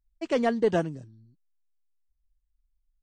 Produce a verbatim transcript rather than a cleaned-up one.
Kanyalde dangal.